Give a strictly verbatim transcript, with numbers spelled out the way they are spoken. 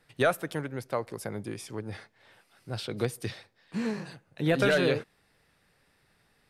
Я с такими людьми сталкивался, я надеюсь, сегодня наши гости. Я, я тоже... Я...